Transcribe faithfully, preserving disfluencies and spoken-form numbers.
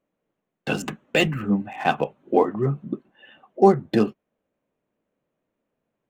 Does the bedroom have a wardrobe or built